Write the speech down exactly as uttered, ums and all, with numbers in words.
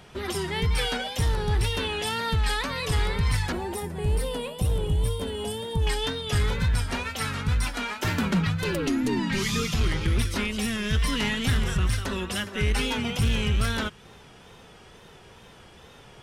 तेरी दीवार